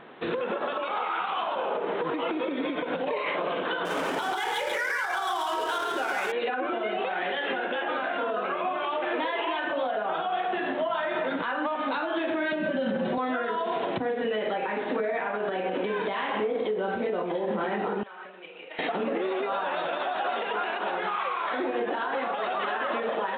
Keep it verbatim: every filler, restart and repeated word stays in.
I'm gonna die. I'm gonna die.